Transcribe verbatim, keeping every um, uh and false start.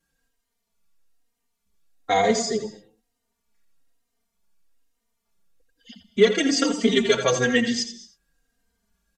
Ai, sim. E aquele seu filho que ia fazer medicina?